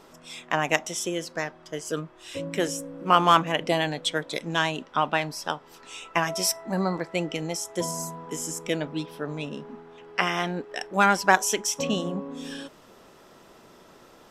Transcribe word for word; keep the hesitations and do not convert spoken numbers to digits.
And I got to see his baptism because my mom had it done in a church at night all by himself. And I just remember thinking, this, this, this is going to be for me. And when I was about sixteen,